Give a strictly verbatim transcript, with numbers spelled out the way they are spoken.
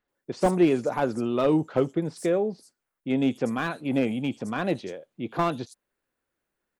If somebody is, has low coping skills, you need to ma- you know, you need to manage it. You can't just